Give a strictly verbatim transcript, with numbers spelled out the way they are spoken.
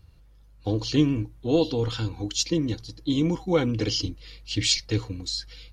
Монголын уул уурхайн хөгжлийн явцад иймэрхүү амьдралын хэвшилтэй хүмүүс